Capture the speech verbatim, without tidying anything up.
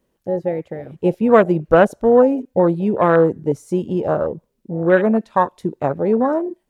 That is very true. If you are the busboy or you are the C E O, we're going to talk to everyone